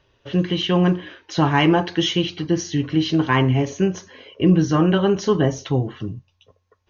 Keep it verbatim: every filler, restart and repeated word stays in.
Veröffentlichungen zur Heimatgeschichte des südlichen Rheinhessens, im Besonderen zu Westhofen.